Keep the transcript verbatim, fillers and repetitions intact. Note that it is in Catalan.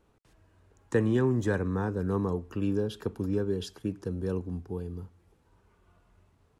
Tenia un germà de nom Euclides que podia haver escrit també algun poema.